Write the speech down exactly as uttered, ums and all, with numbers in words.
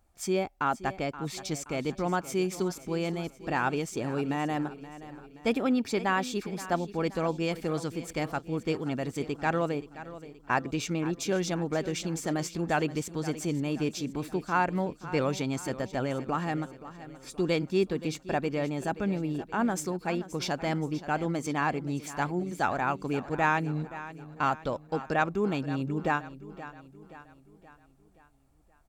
a také kus české diplomacie jsou spojeny právě s jeho jménem. Teď o ní přednáší v Ústavu politologie Filozofické fakulty Univerzity Karlovy. A když mi líčil, že mu v letošním semestru dali k dispozici největší posluchárnu, vyloženě se tetelil blahem. Studenti totiž pravidelně zaplňují a naslouchají košatému výkladu mezinárodních vztahů v Zaorálkově podání. A to opravdu není nuda.